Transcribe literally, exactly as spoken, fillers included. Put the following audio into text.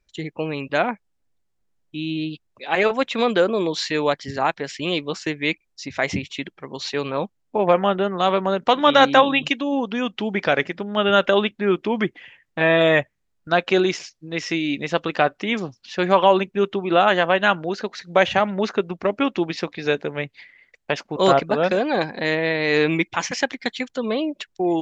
te recomendar. E aí eu vou te mandando no seu WhatsApp, assim, aí você vê se faz sentido pra você ou não. Pô, vai mandando lá, vai mandando. Pode mandar até o E link do, do YouTube, cara. Que tu mandando até o link do YouTube. É, naqueles, nesse, nesse aplicativo. Se eu jogar o link do YouTube lá, já vai na música. Eu consigo baixar a música do próprio YouTube se eu quiser também. Pra oh, escutar, que tá vendo? bacana. É, me passa esse aplicativo também, tipo,